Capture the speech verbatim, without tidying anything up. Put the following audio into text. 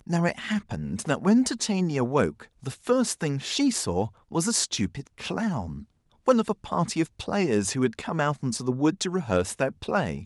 Now it happened that when Titania woke, the first thing she saw was a stupid clown, one of a party of players who had come out into the wood to rehearse their play.